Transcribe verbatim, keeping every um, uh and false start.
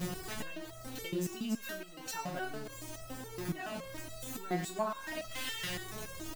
it was easy for me to tell them, you know, here's why.